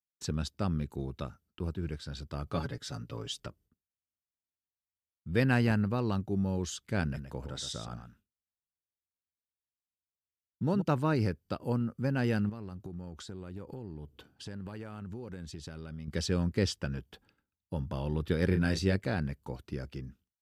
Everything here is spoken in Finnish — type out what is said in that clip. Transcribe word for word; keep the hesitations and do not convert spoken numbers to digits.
seitsemäs tammikuuta tuhatyhdeksänsataakahdeksantoista. Venäjän vallankumous käännekohdassaan. Monta vaihetta on Venäjän vallankumouksella jo ollut sen vajaan vuoden sisällä, minkä se on kestänyt. Onpa ollut jo erinäisiä käännekohtiakin.